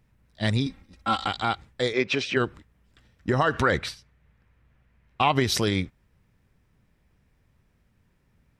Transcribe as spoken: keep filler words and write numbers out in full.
And he, uh, uh, it just, your, your heart breaks. Obviously,